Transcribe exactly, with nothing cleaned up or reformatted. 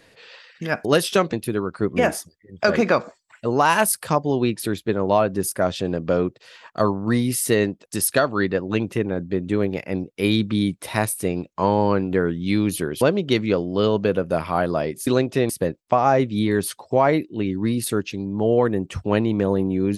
Yeah. Let's jump into the recruitment. Yes. Okay, go. The last couple of weeks, there's been a lot of discussion about a recent discovery that LinkedIn had been doing an A B testing on their users. Let me give you a little bit of the highlights. LinkedIn spent five years quietly researching more than twenty million users